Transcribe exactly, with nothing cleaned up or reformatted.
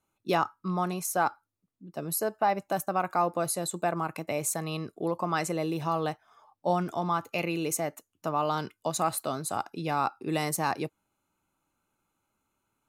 Ja monissa tämmöisissä päivittäistavarakaupoissa ja supermarketeissa niin ulkomaiselle lihalle on omat erilliset tavallaan osastonsa ja yleensä jo